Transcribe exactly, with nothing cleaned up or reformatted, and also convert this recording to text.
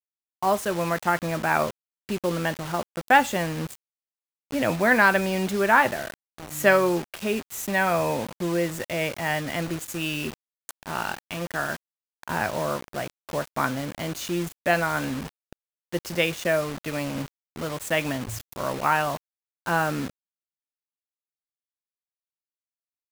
also when we're talking about people in the mental health professions, you know, we're not immune to it either. So Kate Snow, who is a an N B C uh, anchor uh, or like correspondent, and she's been on the Today Show doing little segments for a while. Um,